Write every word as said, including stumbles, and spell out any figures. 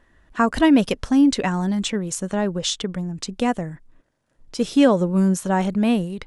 How could I make it plain to Alan and Teresa that I wished to bring them together, to heal the wounds that I had made?